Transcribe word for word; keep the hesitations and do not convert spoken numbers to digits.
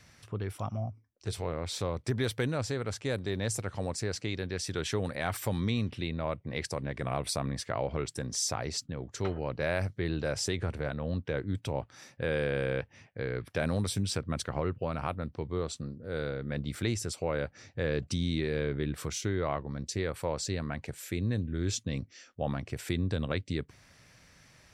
på det fremover. Det tror jeg også. Så det bliver spændende at se, hvad der sker. Det næste, der kommer til at ske i den der situation, er formentlig, når den ekstraordinære generalforsamling skal afholdes den sekstende oktober. Der vil der sikkert være nogen, der ytrer. Øh, øh, der er nogen, der synes, at man skal holde brødrene Hartmann på børsen, øh, men de fleste, tror jeg, øh, de øh, vil forsøge at argumentere for at se, om man kan finde en løsning, hvor man kan finde den rigtige